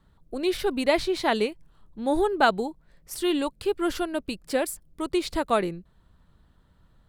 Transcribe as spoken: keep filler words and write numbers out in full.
ঊনিশশো বিরাশি সালে মোহন বাবু শ্রী লক্ষ্মী প্রসন্ন পিকচার্স প্রতিষ্ঠা করেন।